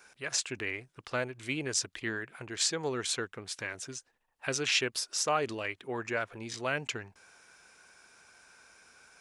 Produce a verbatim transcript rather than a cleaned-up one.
Yesterday, the planet Venus appeared under similar circumstances as a ship's sidelight or Japanese lantern.